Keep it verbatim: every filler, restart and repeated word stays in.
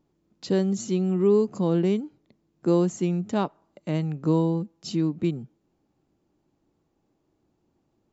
Cheng Xinru Colin Goh Sin Tub and Goh Qiu Bin